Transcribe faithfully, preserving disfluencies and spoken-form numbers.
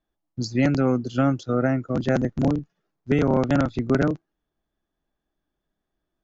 Zwiędł drżącą ręką dziadek mój, wyjął ołowianą figurę